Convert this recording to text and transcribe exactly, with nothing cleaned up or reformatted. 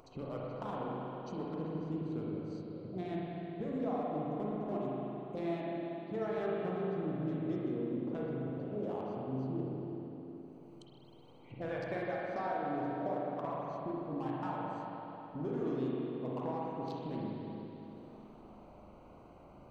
to a tie to a Christmas Eve service. And here we are in twenty twenty, and here I am coming to this video because of the chaos of this year. As I stand outside in this park across the street from my house, literally across the street,